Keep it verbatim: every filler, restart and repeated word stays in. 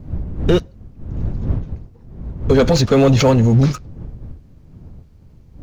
Mmh. Au Japon, c'est complètement différent au niveau bouffe.